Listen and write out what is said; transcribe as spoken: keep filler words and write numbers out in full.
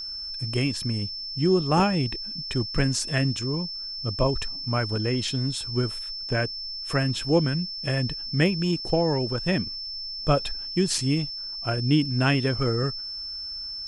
against me. You lied to Prince Andrew about my relations with that French woman and made me quarrel with him. But you see, I need neither her